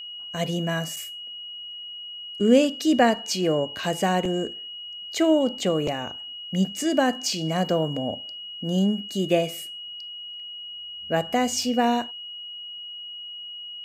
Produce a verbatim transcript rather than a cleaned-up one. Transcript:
あります。植木鉢を飾る蝶々やミツバチなども人気です。私は